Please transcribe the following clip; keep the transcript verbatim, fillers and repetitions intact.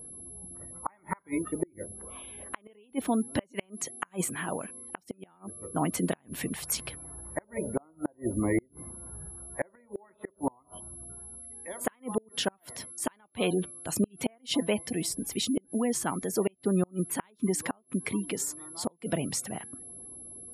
I am happy to be here. Eine Rede von Präsident Eisenhower aus dem Jahr neunzehnhundertdreiundfünfzig. Every gun that is made, every warship launched, every Seine Botschaft, sein Appell, das militärische Wettrüsten zwischen den U S A und der Sowjetunion im Zeichen des Kalten Krieges soll gebremst werden.